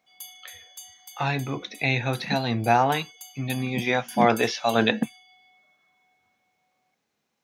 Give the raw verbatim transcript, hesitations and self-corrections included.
I booked a hotel in Bali, Indonesia for this holiday.